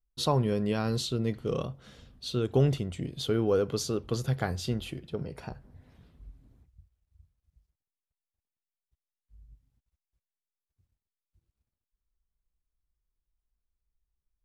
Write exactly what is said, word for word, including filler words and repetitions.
少女的尼安》是那个是宫廷剧，所以我也不是不是太感兴趣，就没看。